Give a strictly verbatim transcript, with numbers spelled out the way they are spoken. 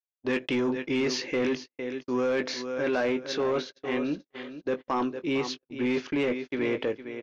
The tube is held towards a light source and the pump is briefly activated.